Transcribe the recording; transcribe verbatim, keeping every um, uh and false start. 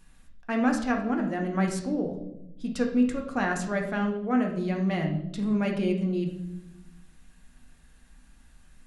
I must have one of them in my school. He took me to a class where I found one of the young men, to whom I gave the need